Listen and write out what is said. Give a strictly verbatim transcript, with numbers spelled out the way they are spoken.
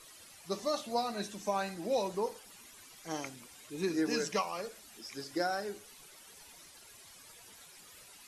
The first one is to find Waldo, and this is this guy. It's this guy.